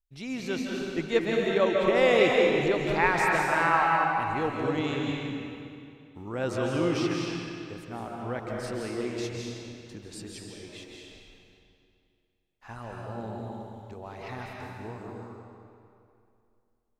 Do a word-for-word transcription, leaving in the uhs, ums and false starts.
Jesus to give him the okay, and he'll cast them out, and he'll bring resolution, if not reconciliation, to the situation. How long do I have to work?